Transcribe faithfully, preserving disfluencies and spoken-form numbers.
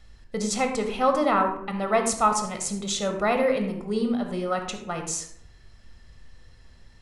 The detective held it out, and the red spots on it seemed to show brighter in the gleam of the electric lights.